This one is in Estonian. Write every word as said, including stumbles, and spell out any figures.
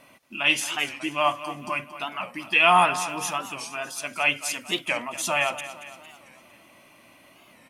Lifehacki vaakumkott annab ideaalse usaldusväärse kaitse pikemaks ajaks.